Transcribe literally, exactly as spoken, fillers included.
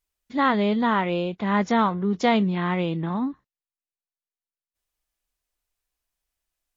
လှလဲလှတယ်ဒါကြောင့်လူကြိုက်များတယ်နော်